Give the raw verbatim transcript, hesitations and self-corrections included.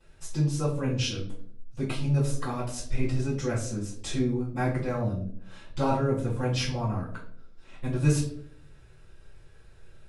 Instance of friendship. The King of Scots paid his addresses to Magdalen, daughter of the French monarch, and this